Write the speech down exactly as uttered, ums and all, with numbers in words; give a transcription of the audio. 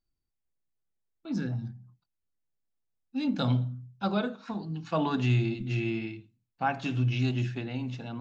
Pois é. Então, agora que fa- falou de, de parte do dia diferente, né?